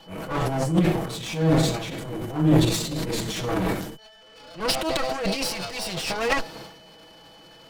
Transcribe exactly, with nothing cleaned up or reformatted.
Каждый из них по посещаемости насчитывает более десяти тысяч человек. Ну что такое десять тысяч человек